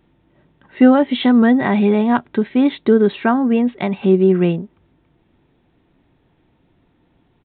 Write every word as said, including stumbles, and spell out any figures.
Fewer fishermen are heading up to fish due to strong winds and heavy rain.